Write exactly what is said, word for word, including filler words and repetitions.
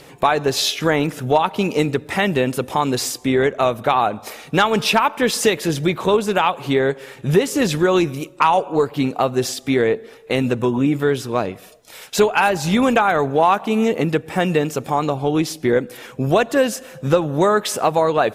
by the strength, walking in dependence upon the Spirit of God. Now in chapter six, as we close it out here, this is really the outworking of the Spirit in the believer's life. So as you and I are walking in dependence upon the Holy Spirit, what does the works of our life,